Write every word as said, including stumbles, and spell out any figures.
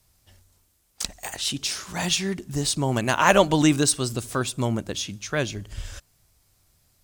She treasured this moment. Now, I don't believe this was the first moment that she treasured,